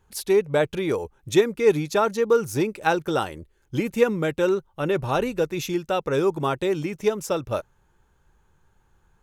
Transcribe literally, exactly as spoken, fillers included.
State બૅટરીઓ જેમ કે rechargeable zinc alkaline, lithium metal અને ભારે ગતિશીલતા પ્રયોગ માટે લિથિયમ સલ્ફર.